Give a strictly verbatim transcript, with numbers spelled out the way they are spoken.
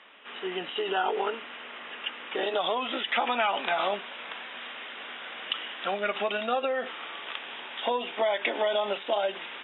So you can see that one. Okay, and the hose is coming out now. And we're going to put another hose bracket right on the side